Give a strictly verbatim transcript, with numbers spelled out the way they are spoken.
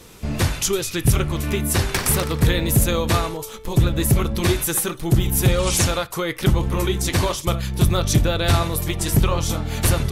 Čuješ li cvrkotice? Sad okreni se ovamo, pogledaj smrt u lice, srp ubice je ošar, ako je krvoproliće košmar, to znači da realnost biće stroža. Zato